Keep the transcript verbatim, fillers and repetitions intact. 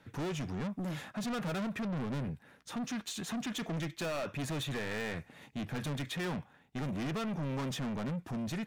보여주고요. 네. 하지만 다른 한편으로는 선출직, 선출직 공직자 비서실에 이 별정직 채용, 이건 일반 공무원 채용과는 본질이